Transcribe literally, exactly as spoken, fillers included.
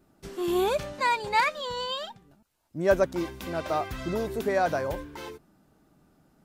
えー、なになに？宮崎ひなたフルーツフェアだよ。